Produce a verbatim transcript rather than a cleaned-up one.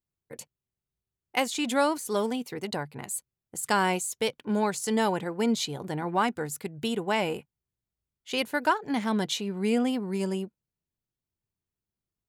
As she drove slowly through the darkness, the sky spit more snow at her windshield than her wipers could beat away. She had forgotten how much she really, really